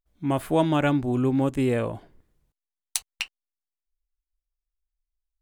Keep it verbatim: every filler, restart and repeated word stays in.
Mafua marambulu modhiewo